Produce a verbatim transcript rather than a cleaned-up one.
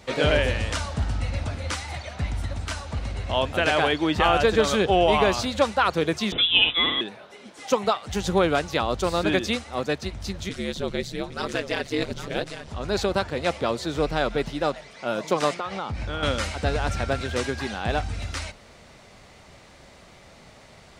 对。好，我们再来回顾一下，这就是一个膝撞大腿的技术。 撞到就是会软脚，撞到那个筋，然后在近近距离的时候可以使用，然后再加接那个拳，哦，那时候他可能要表示说他有被踢到，呃，撞到裆了，嗯，啊，但是啊，裁判这时候就进来了。